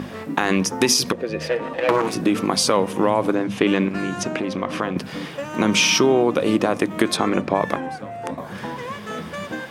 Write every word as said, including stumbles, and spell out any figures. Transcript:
And this is because it's something I wanted to do for myself rather than feeling the need to please my friend. And I'm sure that he'd had a good time in the park by himself.